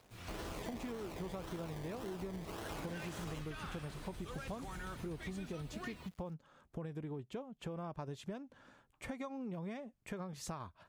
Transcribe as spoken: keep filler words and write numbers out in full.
청취율 조사 기간인데요. 의견 보내주신 분들 추첨해서 커피 쿠폰, 그리고 두 분께는 치킨 쿠폰 보내드리고 있죠. 전화 받으시면 최경영의 최강시사